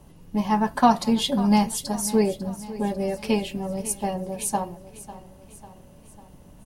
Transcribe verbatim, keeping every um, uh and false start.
They have a cottage in Nästa, Sweden, where they occasionally spend their summers.